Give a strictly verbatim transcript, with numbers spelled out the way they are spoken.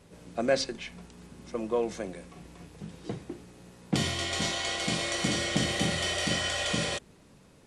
A message from Goldfinger.